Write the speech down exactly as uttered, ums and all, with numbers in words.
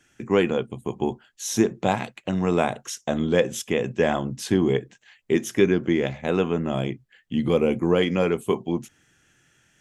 a great night for football. Sit back and relax and let's get down to it. It's going to be a hell of a night. You got a great night of football